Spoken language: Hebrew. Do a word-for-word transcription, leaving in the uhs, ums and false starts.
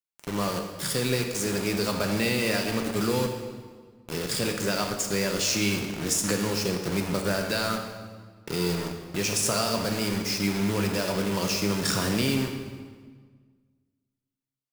כלומר, חלק זה נגיד רבני הערים הגדולות, חלק זה הרב הצבאי הראשי וסגנו שהם תמיד בוועדה, יש עשרה רבנים שיומנו על ידי הרבנים הראשיים המכהנים,